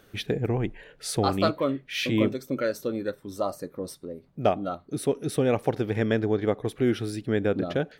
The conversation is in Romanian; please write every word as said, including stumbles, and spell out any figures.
niște eroi. Sony. Asta în, con- și... în contextul în care Sony refuzase crossplay. Da, da. So- Sony era foarte vehement împotriva crossplay-ului și o să zic imediat da. de ce.